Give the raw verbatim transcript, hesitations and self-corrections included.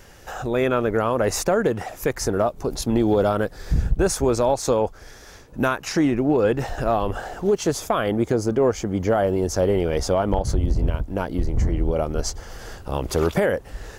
laying on the ground. I started fixing it up, putting some new wood on it. This was also not treated wood, um, which is fine because the door should be dry on the inside anyway, so I'm also using not, not using treated wood on this um, to repair it.